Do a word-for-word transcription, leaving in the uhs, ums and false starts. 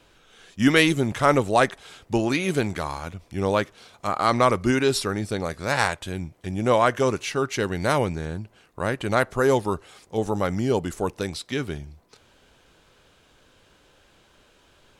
You may even kind of like believe in God, you know, like uh, I'm not a Buddhist or anything like that. And, and, you know, I go to church every now and then, right? And I pray over, over my meal before Thanksgiving.